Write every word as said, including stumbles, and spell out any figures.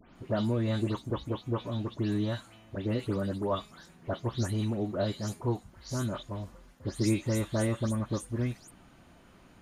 Kita mo yang gidok-dok-dok-dok ang botilya. Magani siya na buwak. Tapos nahimo og ice ang coke. Sana oh. Kasi sayo-sayo sa mga soft drink.